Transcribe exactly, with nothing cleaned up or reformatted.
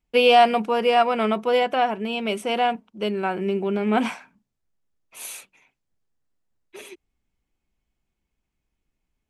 podría- no podría, bueno, no podría trabajar ni de mesera de la, ninguna mala.